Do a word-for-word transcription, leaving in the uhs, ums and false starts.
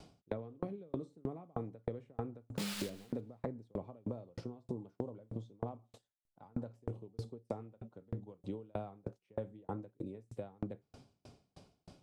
لو هنروح لنص الملعب عندك يا باشا، عندك يعني عندك بقى حدث ولا حرج بقى، برشلونه اصلا مشهوره بلعيبه نص الملعب. عندك سيرخيو بسكويتس، عندك بيب جوارديولا، عندك تشافي، عندك انيستا، عندك